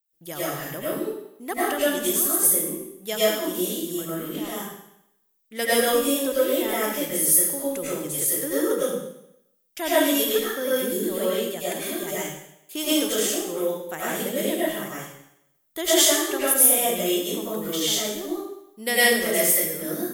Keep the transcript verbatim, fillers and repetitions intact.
Vào đống, nấp trong những xót xỉnh và không dễ gì mà lưỡi ra. Lần đầu tiên tôi lấy ra cái từ sự côn trùng và sự tứ lưng. Ra đi những hơi dữ dội và kéo dài, khiến tôi sốt ruột phải lấy ra ngoài. Tới sáng trong xe đầy những con người say thuốc, nên tôi lại xịt nữa.